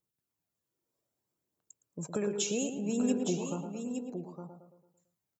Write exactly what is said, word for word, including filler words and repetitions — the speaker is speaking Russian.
включи винни пуха